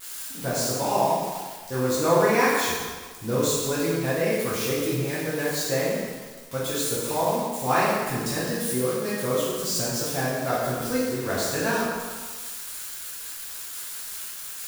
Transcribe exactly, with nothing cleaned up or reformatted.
Best of all, there was no reaction, no splitting headache or shaky hand the next day, but just the calm, quiet, contented feeling that goes with the sense of having got completely rested out.